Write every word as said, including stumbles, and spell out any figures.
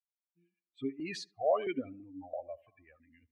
Så I S K har ju den normala fördelningen